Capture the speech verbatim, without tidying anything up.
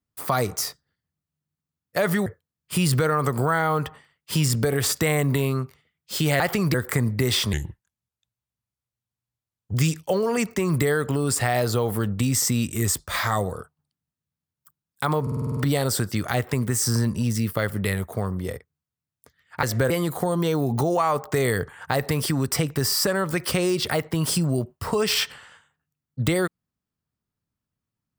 fight. Everywhere. He's better on the ground. He's better standing. He had, I think they're conditioning. The only thing Derrick Lewis has over D C is power. I'm going to be honest with you. I think this is an easy fight for Daniel Cormier. As better, Daniel Cormier will go out there. I think he will take the center of the cage. I think he will push Derrick.